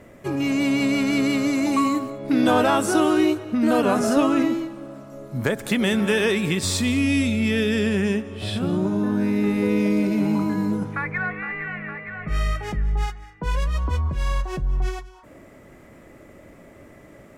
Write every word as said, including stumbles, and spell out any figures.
Nor azoi, nor azoi, vet kimende yeshie shoim.